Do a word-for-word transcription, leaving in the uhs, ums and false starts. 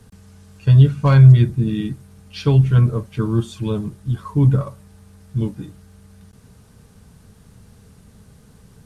Can you find me the Children of Jerusalem Yehuda movie?